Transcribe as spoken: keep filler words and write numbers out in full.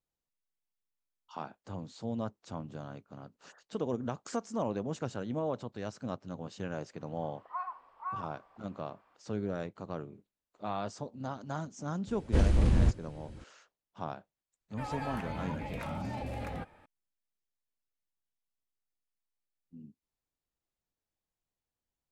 はい。多分そうなっちゃうんじゃないかな。ちょっとこれ落札なので、もしかしたら今はちょっと安くなってるのかもしれないですけども、はい。なんか、それぐらいかかる。ああ、そ、な、な、何十億じゃないかもしれないですけども、はい。よんせんまんではないような気がします。うん。